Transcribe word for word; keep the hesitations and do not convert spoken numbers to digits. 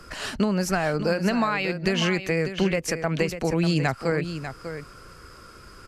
ну не знаю, ну, не, не знаю, мають де, де жити, туляться там десь по руїнах.